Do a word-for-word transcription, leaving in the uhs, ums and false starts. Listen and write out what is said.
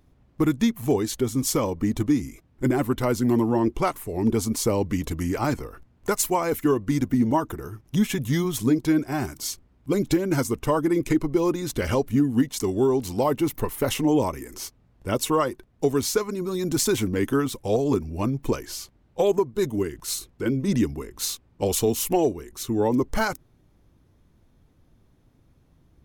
But a deep voice doesn't sell B two B, and advertising on the wrong platform doesn't sell B two B either. That's why if you're a B two B marketer, you should use LinkedIn Ads. LinkedIn has the targeting capabilities to help you reach the world's largest professional audience. That's right, over seventy million decision makers all in one place. All the big wigs, then medium wigs, also small wigs who are on the path